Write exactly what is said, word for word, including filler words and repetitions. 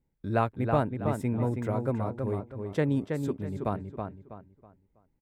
ꯂꯥꯈ ꯅꯤꯄꯥꯟ ꯂꯤꯁꯤꯡ ꯃꯧꯗ꯭ꯔꯥꯒ ꯃꯥꯊꯣꯏ ꯆꯅꯤ ꯁꯨꯞꯅ ꯅꯤꯄꯥꯟ